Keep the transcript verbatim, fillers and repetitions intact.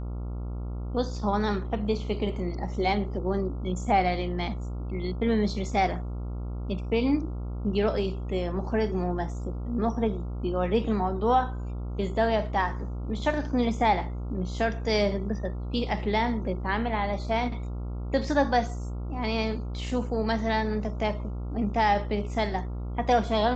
بص، هو انا ما بحبش فكره ان الافلام تكون رساله للناس. الفيلم مش رساله. الفيلم دي رؤيه مخرج وممثل. المخرج بيوريك الموضوع في الزاويه بتاعته، مش شرط تكون رساله، مش شرط تتبسط. في افلام بتتعمل علشان تبسطك بس، يعني تشوفه مثلا وانت بتاكل وانت بتتسلى، حتى لو شغال